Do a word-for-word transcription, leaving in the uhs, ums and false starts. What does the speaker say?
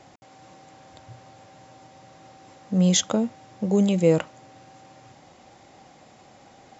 мишка гунивер